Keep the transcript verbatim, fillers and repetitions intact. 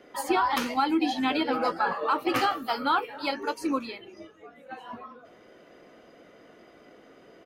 Població anual originària d'Europa, Àfrica del Nord i el Pròxim Orient.